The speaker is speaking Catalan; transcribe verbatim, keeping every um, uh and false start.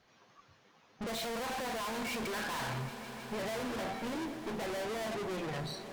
Deixeu refredar un xic la carn, lleveu-hi la fil i talleu-la a rodelles.